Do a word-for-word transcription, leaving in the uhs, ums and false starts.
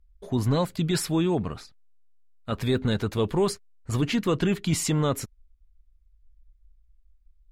узнал в тебе свой образ? Ответ на этот вопрос звучит в отрывке из семнадцатого